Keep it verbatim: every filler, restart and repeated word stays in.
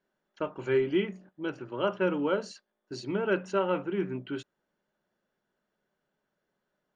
Taqbaylit ma tebɣa tarwa-s tezmer ad taɣ abrid n tusna.